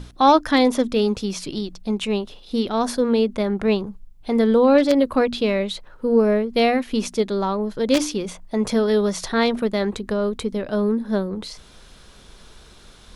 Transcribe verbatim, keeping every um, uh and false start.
All kinds of dainties to eat and drink he also made them bring, and the lords and the courtiers who were there feasted along with Odysseus until it was time for them to go to their own homes.